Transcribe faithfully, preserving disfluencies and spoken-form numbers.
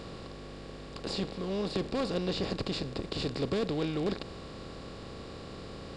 سي اون سيبوز ان شي حد كيشد كيشد البيض هو الاول